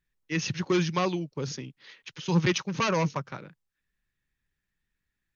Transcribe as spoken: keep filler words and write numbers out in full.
Esse tipo de coisa de maluco, assim. Tipo, sorvete com farofa, cara.